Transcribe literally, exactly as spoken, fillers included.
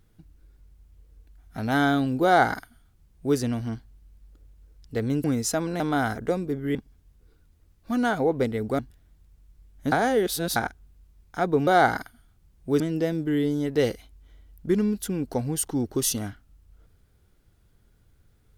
anaa ngua a wodzi no ho. Dɛm ntsi nsɛm no ma dɔm bebree hɔn a wɔbɛn egua no ayɛ so a aba mu a wodzi ndɛ mber yi nye dɛ binom tum kɔ ho skuul kosua.